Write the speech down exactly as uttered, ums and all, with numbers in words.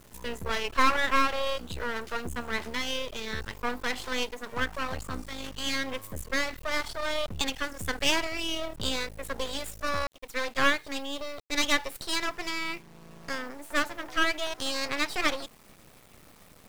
there's like power outage, or I'm going somewhere at night and my phone flashlight doesn't work well or something, and it's this red flashlight, and it comes with some batteries, and this will be useful if it's really dark and I need it. Then I got this can opener. Um, this is also from Target, and I'm not sure how to use it.